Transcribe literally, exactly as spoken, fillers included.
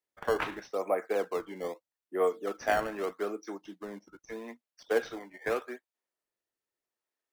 perfect and stuff like that, but you know, your your talent, your ability, what you bring to the team, especially when you're healthy,